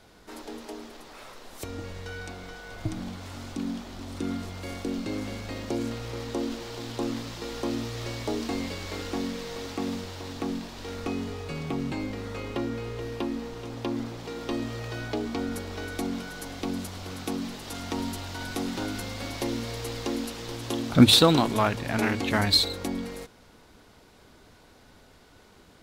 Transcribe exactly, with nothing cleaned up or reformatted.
I'm still not light energized.